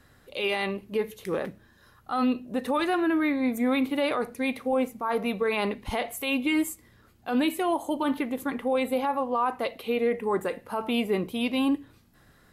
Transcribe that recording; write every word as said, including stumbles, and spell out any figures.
and give to him. Um, the toys I'm going to be reviewing today are three toys by the brand Pet Stages. Um, they sell a whole bunch of different toys. They have a lot that cater towards like puppies and teething.